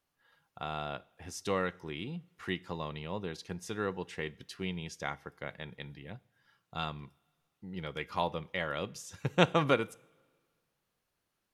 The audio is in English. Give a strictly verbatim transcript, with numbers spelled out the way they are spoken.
Uh, historically, pre-colonial, there's considerable trade between East Africa and India. Um, you know, they call them Arabs, but it's